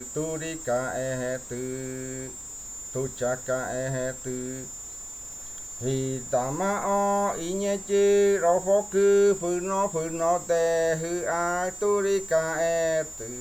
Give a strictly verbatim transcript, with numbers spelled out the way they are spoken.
tu ri ca e he tu tu cha ca e he tu hi ta ma o i nhé chi rau phó cư phư nó phư nó tè hư a tu ri ca e tu